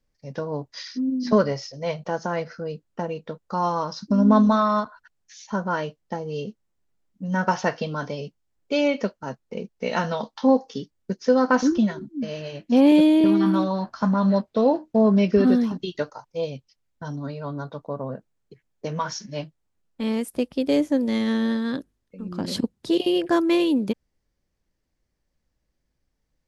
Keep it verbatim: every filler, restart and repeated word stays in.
けど、そううん。ですね。太宰府行ったりとか、そのまうん。ま佐賀行ったり、長崎まで行ってとかって言って、あの、陶器、器が好きなんうん。で、器ええの窯元を巡るはい。旅とかで、あの、いろんなところ行ってますね。えー、素敵ですね。なんか食器がメインで